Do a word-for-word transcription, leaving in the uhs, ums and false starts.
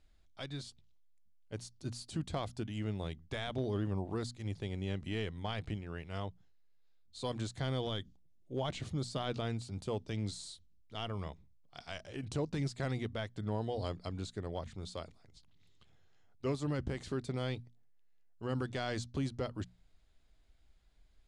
I just, it's it's too tough to even like dabble or even risk anything in the N B A, in my opinion, right now. So I'm just kind of like watching from the sidelines until things, I don't know, I, until things kind of get back to normal. I'm, I'm just going to watch from the sidelines. Those are my picks for tonight. Remember, guys, please bet.